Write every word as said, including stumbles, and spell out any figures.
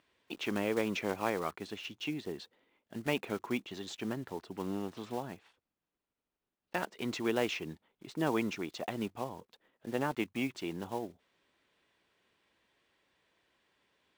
Nature may arrange her hierarchies as she chooses, and make her creatures instrumental to one another's life. That interrelation is no injury to any part, and an added beauty in the whole.